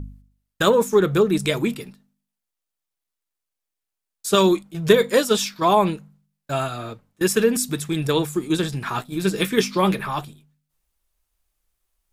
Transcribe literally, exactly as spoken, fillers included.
Devil Fruit abilities get weakened. So there is a strong uh, dissidence between Devil Fruit users and Haki users if you're strong in Haki.